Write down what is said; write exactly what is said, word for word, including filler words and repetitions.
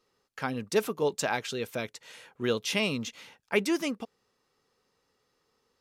kind of difficult to actually affect real change. I do think